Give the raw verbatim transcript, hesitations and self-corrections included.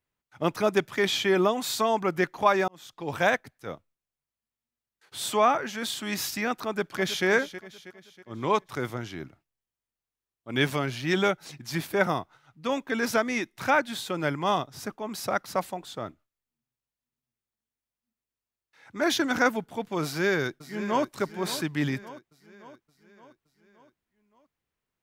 en train de prêcher l'ensemble des croyances correctes, soit je suis ici en train de prêcher un autre évangile, un évangile différent. Donc, les amis, traditionnellement, c'est comme ça que ça fonctionne. Mais j'aimerais vous proposer une autre possibilité.